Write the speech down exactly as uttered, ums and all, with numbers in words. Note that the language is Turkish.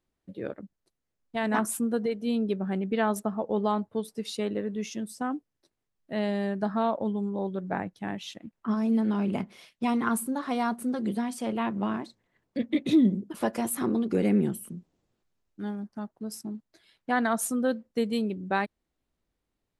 ediyorum. Yani Ya, aslında dediğin gibi hani biraz daha olan pozitif şeyleri düşünsem eee, daha olumlu olur belki her şey. aynen öyle. Yani aslında hayatında güzel şeyler var. Fakat sen bunu göremiyorsun. Evet, haklısın. Yani aslında dediğin gibi belki